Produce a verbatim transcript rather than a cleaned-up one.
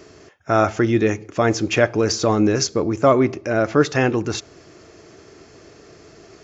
uh, for you to find some checklists on this, but we thought we'd uh, first handle this.